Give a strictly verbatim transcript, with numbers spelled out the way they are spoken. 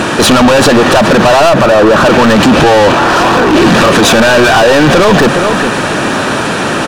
Es una ambulancia que está preparada para viajar con un equipo profesional adentro. Que